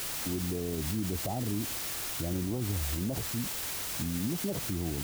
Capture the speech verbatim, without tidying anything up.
والجيب تعري يعني الوجه المخفي، مش مخفي هو